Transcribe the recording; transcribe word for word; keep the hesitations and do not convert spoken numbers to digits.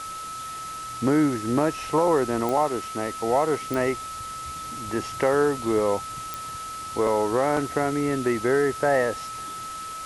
moves much slower than a water snake. A water snake, disturbed, will will run from you and be very fast.